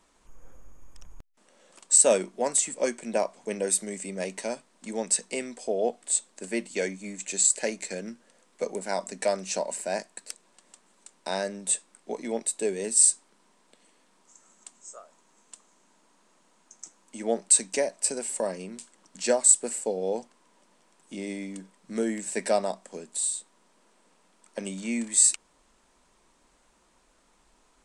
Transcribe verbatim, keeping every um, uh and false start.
So once you've opened up Windows Movie Maker, you want to import the video you've just taken but without the gunshot effect, and what you want to do is you want to get to the frame just before you move the gun upwards, and you use